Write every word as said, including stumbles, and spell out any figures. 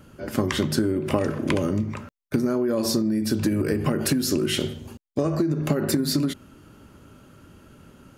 function two part one, because now we also need to do a part two solution. Luckily, the part two solution